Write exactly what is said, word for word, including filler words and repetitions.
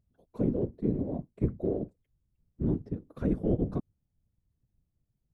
北海道っていうのは結構、なんていうか、開放感